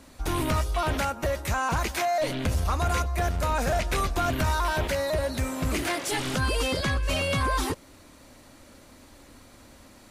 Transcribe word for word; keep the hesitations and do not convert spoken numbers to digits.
अपना देखा के हमरा के कहे तू बता देलू।